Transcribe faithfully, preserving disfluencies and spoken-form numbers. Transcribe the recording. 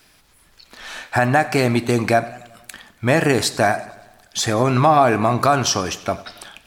Hän näkee, mitenkä merestä, se on maailman kansoista,